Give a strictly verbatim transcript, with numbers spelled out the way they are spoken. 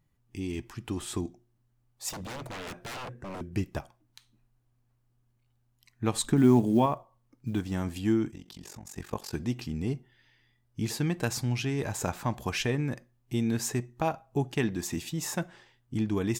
est plutôt sot, si bien qu'on l'appelle le bêta. Lorsque le roi devient vieux et qu'il sent ses forces décliner, il se met à songer à sa fin prochaine et ne sait pas auquel de ses fils il doit laisser